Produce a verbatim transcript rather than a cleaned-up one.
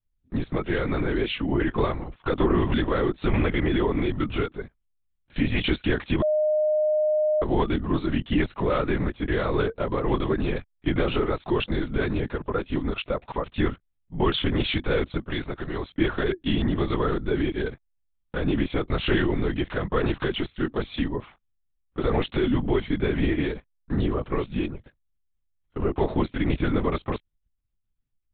Несмотря на навязчивую рекламу, в которую вливаются многомиллионные бюджеты, физические активы, заводы, грузовики, склады, материалы, оборудование и даже роскошные здания корпоративных штаб-квартир больше не считаются признаками успеха и не вызывают доверия. Они висят на шее у многих компаний в качестве пассивов. Потому что любовь и доверие – не вопрос денег. В эпоху стремительного распространения